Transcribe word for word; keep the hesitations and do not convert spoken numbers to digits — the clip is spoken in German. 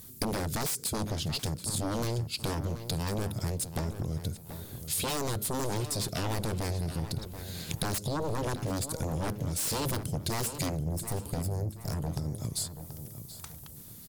In der westtürkischen Stadt Sumy starben dreihunderteins Bergleute. vierhundertfünfundachtzig Arbeiter werden gerettet. Das Grubenunglück löste erneut massive Protest gegen Ministerpräsident Erdogan aus.